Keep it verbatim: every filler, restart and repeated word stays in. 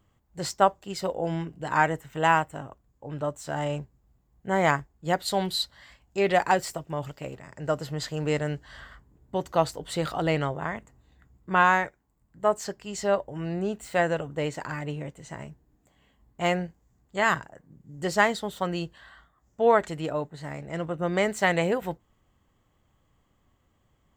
de stap kiezen om de aarde te verlaten. Omdat zij, nou ja, je hebt soms eerder uitstapmogelijkheden. En dat is misschien weer een podcast op zich alleen al waard. Maar dat ze kiezen om niet verder op deze aarde hier te zijn. En ja, er zijn soms van die poorten die open zijn. En op het moment zijn er heel veel